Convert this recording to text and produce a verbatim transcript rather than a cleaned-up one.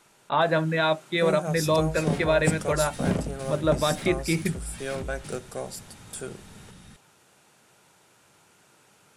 आज हमने आपके और He अपने has लॉन्ग टर्म के बारे में thousand थोड़ा lost fighting what मतलब is बातचीत की। fast to feel like a ghost too.